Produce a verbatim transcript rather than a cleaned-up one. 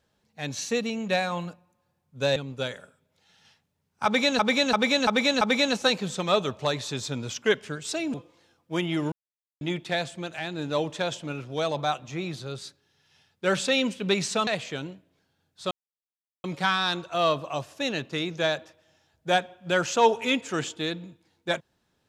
and sitting down them there. I begin, I begin, I begin, I begin, I begin to think of some other places in the Scripture. It seems when you read the New Testament and in the Old Testament as well about Jesus, there seems to be some passion, some, some kind of affinity that, that they're so interested that